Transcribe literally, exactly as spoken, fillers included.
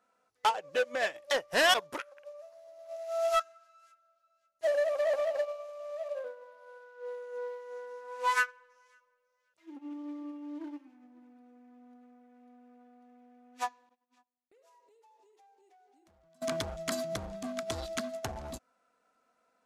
Ademe.